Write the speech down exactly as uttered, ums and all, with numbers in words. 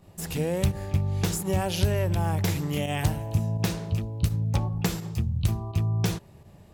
Снежинок нет.